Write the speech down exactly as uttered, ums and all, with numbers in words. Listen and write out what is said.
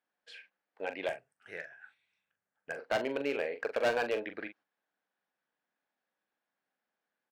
pengadilan. Yeah. Nah, kami menilai keterangan yang diberi